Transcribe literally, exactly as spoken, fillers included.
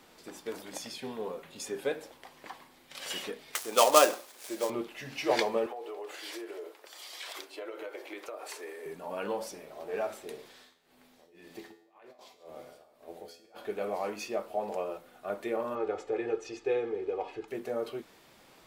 cette espèce de scission euh, qui s'est faite, c'est, c'est normal. C'est dans notre culture normalement de refuser le, le dialogue avec l'État. C'est, normalement, c'est, on est là, c'est des techno-barrières. Euh, on considère que d'avoir réussi à prendre un terrain, d'installer notre système et d'avoir fait péter un truc,